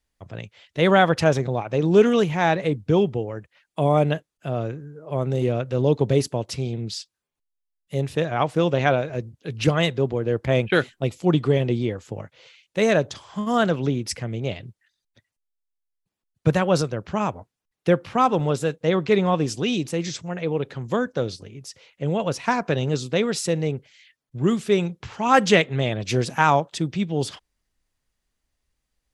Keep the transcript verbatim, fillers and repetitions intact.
company. They were advertising a lot. They literally had a billboard on uh, on the uh, the local baseball team's infield, outfield. They had a, a, a giant billboard they were paying sure. like forty grand a year for. They had a ton of leads coming in, but that wasn't their problem. Their problem was that they were getting all these leads. They just weren't able to convert those leads. And what was happening is they were sending roofing project managers out to people's